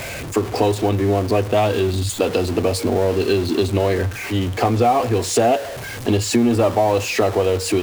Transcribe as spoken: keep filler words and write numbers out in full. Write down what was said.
for close one v ones like that is that does it the best in the world is is Neuer. He comes out, he'll set, and as soon as that ball is struck, whether it's to